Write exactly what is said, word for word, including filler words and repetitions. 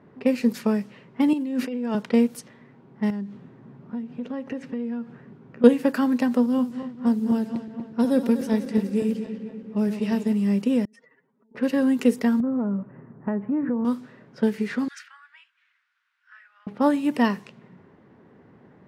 notifications for any new video updates. And if you like this video, leave a comment down below on what other books I should read, or if you have any ideas. My Twitter link is down below, as usual, so if you show me, I will follow you back.